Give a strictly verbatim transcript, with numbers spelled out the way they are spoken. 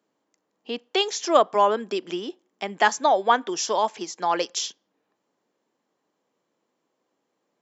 He thinks through a problem deeply and does not want to show off his knowledge.